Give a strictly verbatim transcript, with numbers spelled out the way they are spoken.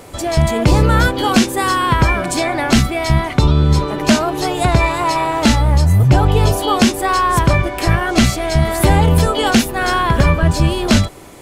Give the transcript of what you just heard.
Gdzie nie ma końca, gdzie nam wie, tak dobrze jest. Pod okiem słońca spotykamy się, w sercu wiosna prowadzi.